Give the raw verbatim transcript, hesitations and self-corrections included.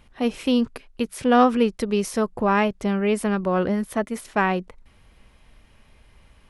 I think it's lovely to be so quiet and reasonable and satisfied.